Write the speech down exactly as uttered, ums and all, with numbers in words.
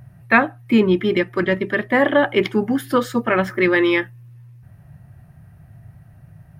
Tieni i piedi appoggiati per terra e il tuo busto sopra la scrivania.